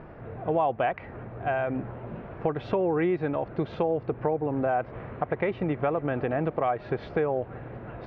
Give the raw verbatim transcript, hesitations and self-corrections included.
a while back um, for the sole reason of to solve the problem that application development in enterprise is still